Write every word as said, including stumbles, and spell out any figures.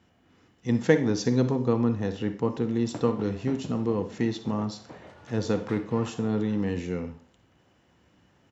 In fact the Singapore government has reportedly stocked a huge number of face masks as a precautionary measure